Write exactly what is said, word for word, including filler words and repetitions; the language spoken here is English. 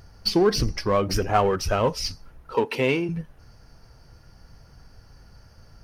sorts of drugs at Howard's house. Cocaine,